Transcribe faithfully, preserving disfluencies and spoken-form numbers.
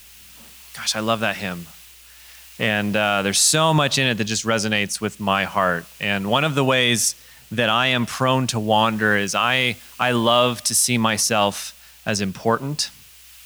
Gosh, I love that hymn. And uh, there's so much in it that just resonates with my heart. And one of the ways that I am prone to wander is I, I love to see myself as important.